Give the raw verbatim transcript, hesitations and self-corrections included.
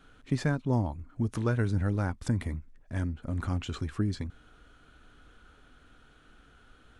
She sat long, with the letters in her lap, thinking, and unconsciously freezing.